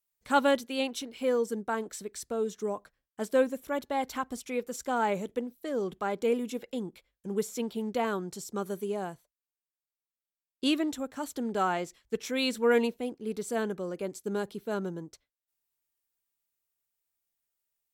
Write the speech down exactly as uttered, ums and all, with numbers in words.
covered the ancient hills and banks of exposed rock, as though the threadbare tapestry of the sky had been filled by a deluge of ink and was sinking down to smother the earth. Even to accustomed eyes, the trees were only faintly discernible against the murky firmament.